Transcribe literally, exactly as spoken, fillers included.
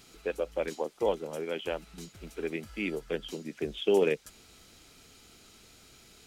debba fare qualcosa, ma aveva già in preventivo, penso un difensore